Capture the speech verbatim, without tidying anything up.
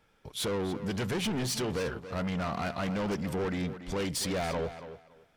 So the division is still there. I mean, I, I know that you've already played Seattle.